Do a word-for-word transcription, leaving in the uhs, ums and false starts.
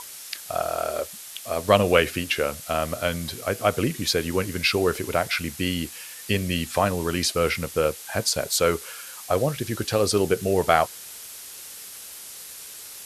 uh, a runaway feature. Um, and I, I believe you said you weren't even sure if it would actually be in the final release version of the headset. So I wondered if you could tell us a little bit more about